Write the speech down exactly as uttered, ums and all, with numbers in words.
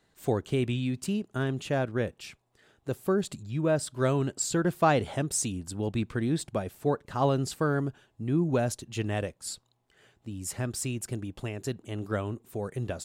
For K B U T, I'm Chad Rich. The first U S-grown certified hemp seeds will be produced by Fort Collins firm New West Genetics. These hemp seeds can be planted and grown for industrial